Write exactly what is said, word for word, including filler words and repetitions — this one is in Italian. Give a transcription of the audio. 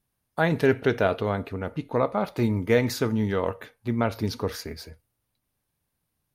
Ha interpretato anche una piccola parte in "Gangs of New York" di Martin Scorsese.